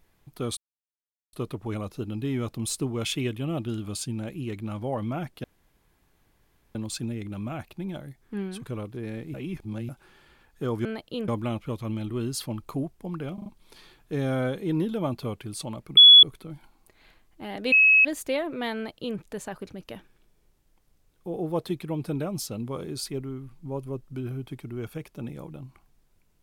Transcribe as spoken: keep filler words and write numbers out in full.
jag stöter på hela tiden, det är ju att de stora kedjorna driver sina egna varumärken och sina egna märkningar. Mm. Så kallade e-mail. Och vi har bland annat pratat med Louise från Coop om det. Eh, är ni leverantör till sådana produkter? Eh, vi vis det, men inte särskilt mycket. Och, och vad tycker du om tendensen? Vad, ser du, vad, vad, hur tycker du effekten är av den?